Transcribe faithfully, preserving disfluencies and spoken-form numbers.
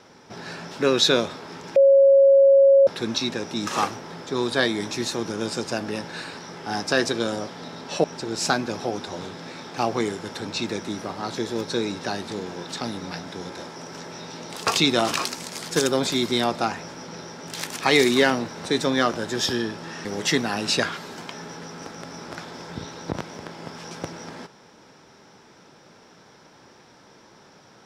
垃圾囤积的地方，就在园区收的垃圾站边，啊、呃，在这个后这个山的后头，它会有一个囤积的地方啊，所以说这一带就苍蝇蛮多的。记得这个东西一定要带。还有一样最重要的就是我去拿一下。